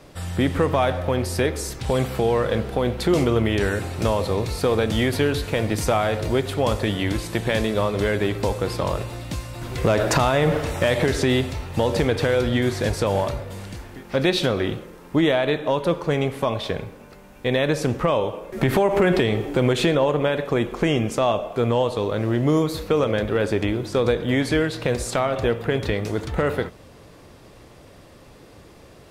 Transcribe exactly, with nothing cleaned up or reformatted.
We provide zero point six, zero point four, and zero point two millimeter nozzles so that users can decide which one to use depending on where they focus on, like time, accuracy, multi-material use, and so on. Additionally, we added auto-cleaning function. In Edison Pro, before printing, the machine automatically cleans up the nozzle and removes filament residue so that users can start their printing with perfect